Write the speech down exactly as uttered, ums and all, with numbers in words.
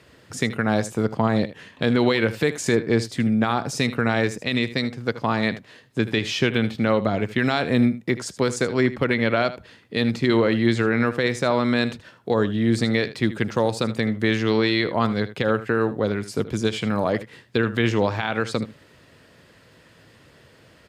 synchronized to the client. And the way to fix it is to not synchronize anything to the client that they shouldn't know about. If you're not in explicitly putting it up into a user interface element or using it to control something visually on the character, whether it's the position or like their visual hat or something,